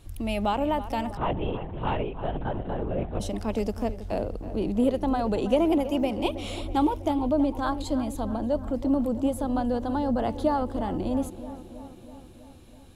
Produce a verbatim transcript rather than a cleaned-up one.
මේ වරලත් ගන්න කටයුතු විදිහට තමයි ඔබ ඉගෙනගෙන තිබෙන්නේ. නමුත් දැන් ඔබ මේ තාක්ෂණය සම්බන්ධව කෘත්‍රිම බුද්ධිය සම්බන්ධව තමයි ඔබ රැකියාව කරන්නේ. ඒ නිසා